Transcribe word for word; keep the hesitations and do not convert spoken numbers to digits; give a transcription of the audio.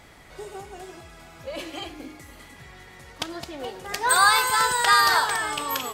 楽しみ。可愛かった。